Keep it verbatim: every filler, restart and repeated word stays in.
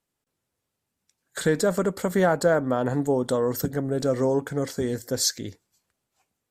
Credaf fod y profiadau yma yn hanfodol wrth yn gymryd ar ôl cynorthwyydd dysgu